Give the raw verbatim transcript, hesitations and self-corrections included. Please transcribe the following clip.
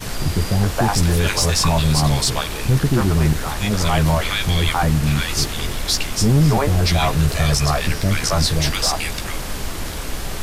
The fastest message is called spiking. Preferably high volume, high speed use cases. The wind out the fast line, press and throw.